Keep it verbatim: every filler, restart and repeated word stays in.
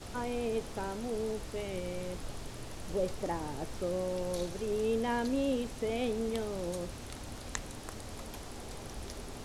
a esta mujer, vuestra sobrina, mi señor.